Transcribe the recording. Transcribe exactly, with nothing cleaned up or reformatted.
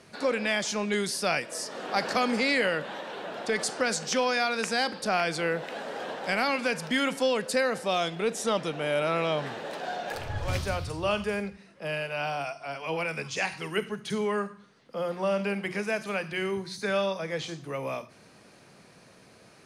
Go to national news sites. I come here to express joy out of this appetizer, and I don't know if that's beautiful or terrifying, but it's something, man. I don't know. I went down to London, and uh, I went on the Jack the Ripper tour in London, because that's what I do still. Like, I should grow up.